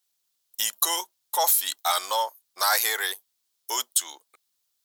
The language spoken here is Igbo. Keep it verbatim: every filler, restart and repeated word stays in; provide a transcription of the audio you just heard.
iko kọfị anọ n'ahịrị otu